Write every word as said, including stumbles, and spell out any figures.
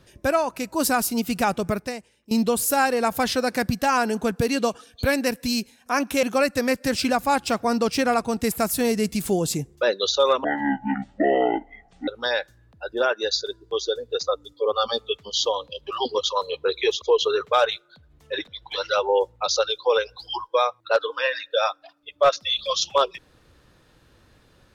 Però che cosa ha significato per te indossare la fascia da capitano in quel periodo, prenderti anche, virgolette, metterci la faccia quando c'era la contestazione dei tifosi? Beh, indossare la per me, al di là di essere tifoso è stato il coronamento di un sogno, di un lungo sogno, perché io sono tifoso del Bari e in cui andavo a San Nicola in curva la domenica, i pasti consumati